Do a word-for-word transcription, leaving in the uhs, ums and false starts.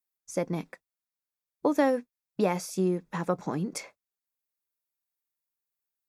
said Nick. Although, yes, you have a point.